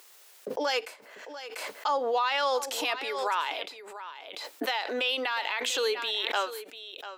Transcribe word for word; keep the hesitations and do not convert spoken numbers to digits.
like like a wild, a campy, wild ride, campy ride that may not that actually, may not be, actually of, be of